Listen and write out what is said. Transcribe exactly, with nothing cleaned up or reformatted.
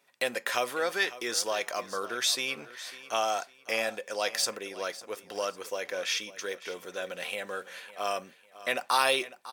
And the cover of it is like a murder scene, uh, and like somebody like with blood with like a sheet draped over them and a hammer. Um, and I